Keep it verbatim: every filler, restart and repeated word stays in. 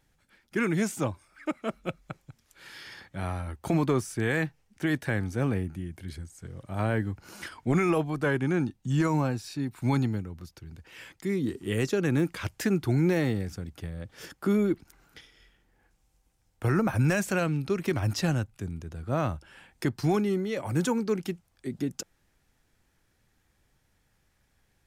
그러는 했어. 야, 코모도스의 Three Times a Lady 들으셨어요. 아이고, 오늘 러브 다이리는 이영하 씨 부모님의 러브 스토리인데, 그 예전에는 같은 동네에서 이렇게 그 별로 만날 사람도 이렇게 많지 않았던 데다가 그 부모님이 어느 정도 이렇게 이렇게